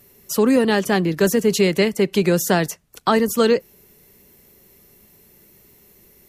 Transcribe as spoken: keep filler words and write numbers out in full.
Soru yönelten bir gazeteciye de tepki gösterdi. Ayrıntıları